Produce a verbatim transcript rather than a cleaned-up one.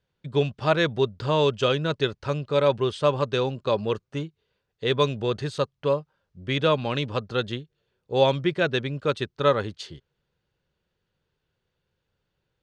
ଗୁମ୍ଫାରେ ବୁଦ୍ଧ ଓ ଜୈନ ତୀର୍ଥଙ୍କର ବୃଷଭଦେଓଙ୍କ ମୂର୍ତ୍ତି ଏବଂ ବୋଧିସତ୍ତ୍ୱ, ବୀର ମଣିଭଦ୍ରଜୀ ଓ ଅମ୍ବିକା ଦେବୀଙ୍କ ଚିତ୍ର ରହିଛି ।